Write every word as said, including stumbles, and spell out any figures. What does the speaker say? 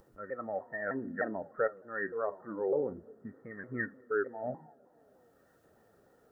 I get them all passed and got them all prepped and ready to rock and roll, and you came in here to spray them all.